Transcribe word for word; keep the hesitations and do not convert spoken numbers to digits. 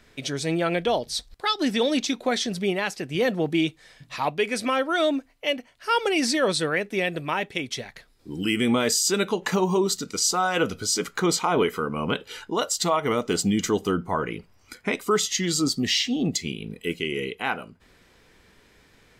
teenagers and young adults. Probably the only two questions being asked at the end will be, how big is my room, and how many zeros are at the end of my paycheck? Leaving my cynical co-host at the side of the Pacific Coast Highway for a moment, let's talk about this neutral third party. Hank first chooses Machine Teen, aka Adam.